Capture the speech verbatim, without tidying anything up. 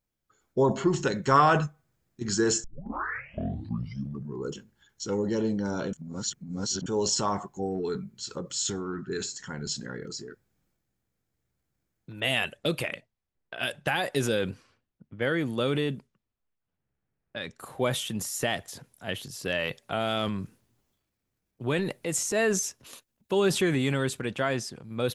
or proof that God exists over human religion. So we're getting uh, less, less philosophical and absurdist kind of scenarios here. Man, okay. Uh, that is a very loaded uh, question set, I should say. Um, when it says full history of the universe, but it drives most